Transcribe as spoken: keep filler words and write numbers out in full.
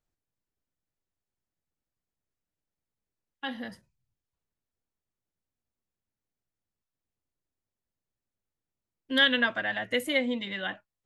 Ajá. No, no, no, para la tesis es individual.